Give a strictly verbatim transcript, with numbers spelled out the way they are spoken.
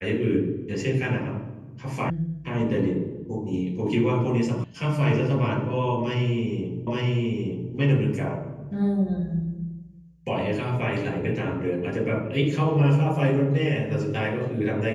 ปัจจัยอื่นอย่างเช่นค่าน้ำค่าไฟค่าอินเทอร์เน็ตพวกนี้ผมคิดว่าพวกนี้สำคัญค่าไฟรัฐบาลก็ไม่ไม่ไม่ดำเนินการอืมปล่อยให้ค่าไฟไหลไปตามเดิมอาจจะแบบเอ้ยเข้ามาค่าไฟลดแน่แต่สุดท้ายก็คือทำได้